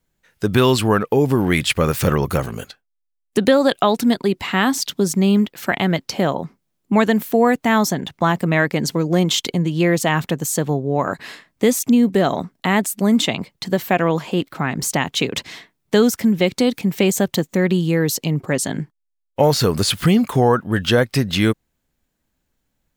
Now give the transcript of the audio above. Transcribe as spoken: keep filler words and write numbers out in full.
The bills were an overreach by the federal government. The bill that ultimately passed was named for Emmett Till. More than four thousand Black Americans were lynched in the years after the Civil War. This new bill adds lynching to the federal hate crime statute. Those convicted can face up to thirty years in prison. Also, the Supreme Court rejected G O P